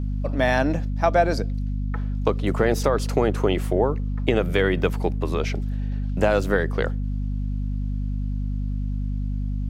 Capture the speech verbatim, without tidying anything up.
Man, how bad is it? Look, Ukraine starts twenty twenty-four in a very difficult position. That is very clear.